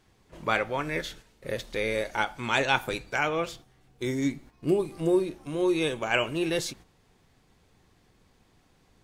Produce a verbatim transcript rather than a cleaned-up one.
barbones, este, a, mal afeitados y muy, muy, muy eh, varoniles.